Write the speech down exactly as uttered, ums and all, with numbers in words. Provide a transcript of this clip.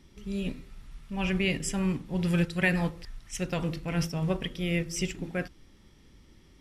И може би съм удовлетворена от световното първенство, въпреки всичко, което